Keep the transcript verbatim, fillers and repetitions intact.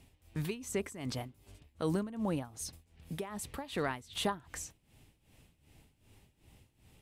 V six engine, aluminum wheels, gas pressurized shocks,